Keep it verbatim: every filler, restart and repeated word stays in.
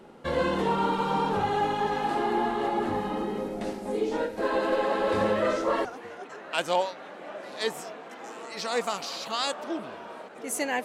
Also, es ist einfach schade drum. Die sind einfach